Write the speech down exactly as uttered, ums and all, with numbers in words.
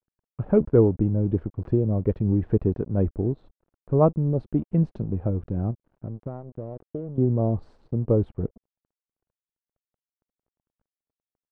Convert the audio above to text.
I hope there will be no difficulty in our getting refitted at Naples. Culloden must be instantly hove down, and Vanguard all new masts and bowsprit.